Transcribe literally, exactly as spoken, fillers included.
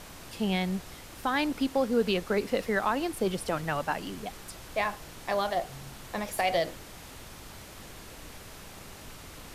can find people who would be a great fit for your audience. They just don't know about you yet. Yeah, I love it. I'm excited.